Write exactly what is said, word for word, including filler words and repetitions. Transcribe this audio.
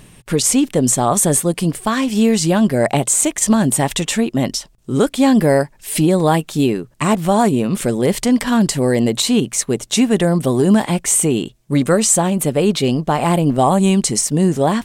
perceived themselves as looking five years younger at six months after treatment. Look younger, feel like you. Add volume for lift and contour in the cheeks with Juvederm Voluma X C. Reverse signs of aging by adding volume to smooth laugh